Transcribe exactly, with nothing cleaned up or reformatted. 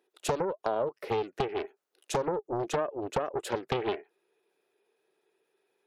چلو آؤ کھیلتے ہیں، چلو اونچا اونچا اچھلتے ہیں۔